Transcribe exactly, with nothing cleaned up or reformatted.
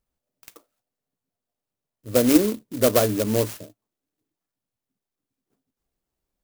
Venim de Valldemossa.